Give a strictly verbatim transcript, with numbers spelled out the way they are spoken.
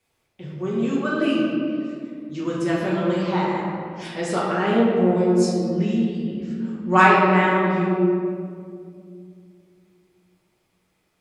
And when you believe, you will definitely have. And so I am going to leave right now. You